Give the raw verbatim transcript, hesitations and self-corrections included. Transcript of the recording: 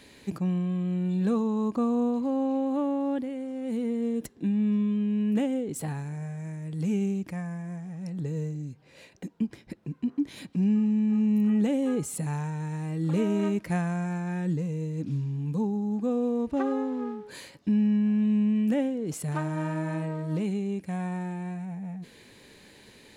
con lo go det ne sa le ka le le sa le ka le bo go bo le sa le ka